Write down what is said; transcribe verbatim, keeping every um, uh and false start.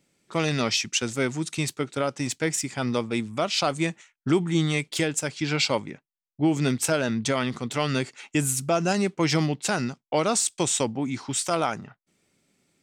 kolejności przez wojewódzkie inspektoraty inspekcji handlowej w Warszawie, Lublinie, Kielcach i Rzeszowie. Głównym celem działań kontrolnych jest zbadanie poziomu cen oraz sposobu ich ustalania.